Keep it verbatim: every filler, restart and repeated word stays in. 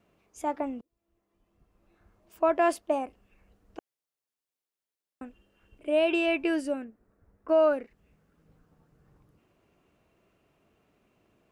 Second, photosphere. Radiative zone, core.